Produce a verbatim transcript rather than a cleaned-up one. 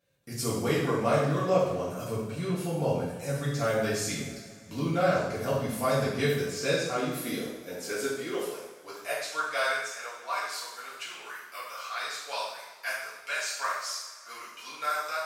It's a way to remind your loved one of a beautiful moment every time they see it. Blue Nile can help you find the gift that says how you feel and says it beautifully, with expert guidance and a wide assortment of jewelry of the highest quality at the best price. Go to Blue Nile dot com.